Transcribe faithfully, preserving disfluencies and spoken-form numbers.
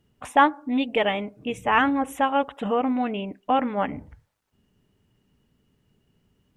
Asteqsa Migren yesɛa assaɣ akked thurmunin, hormone.